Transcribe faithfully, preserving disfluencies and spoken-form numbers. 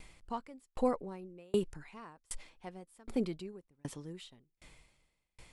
Pawkin's port wine may, perhaps, have had something to do with the resolution.